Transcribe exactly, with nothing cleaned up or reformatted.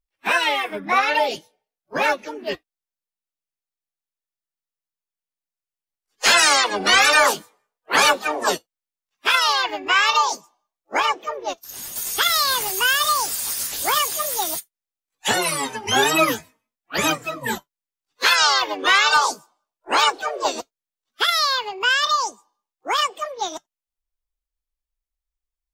Hi, everybody! Welcome to... Hi, everybody! Welcome to... Hi, everybody! Welcome to... Hi, everybody! Welcome to... Hi, everybody! Welcome to... Hi, everybody! Welcome to... Hi, everybody! Welcome to...